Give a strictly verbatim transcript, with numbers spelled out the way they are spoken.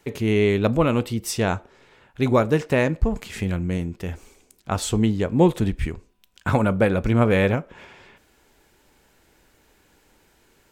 che la buona notizia riguarda il tempo, che finalmente assomiglia molto di più a una bella primavera.